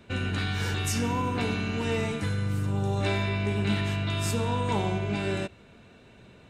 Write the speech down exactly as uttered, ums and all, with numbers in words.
Don't wait for me. Don't